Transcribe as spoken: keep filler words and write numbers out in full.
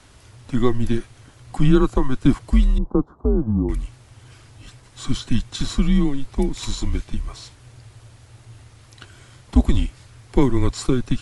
手紙で悔い改めて福音に立ち返るように、そして一致するようにと進めています。特にパウロが伝えてき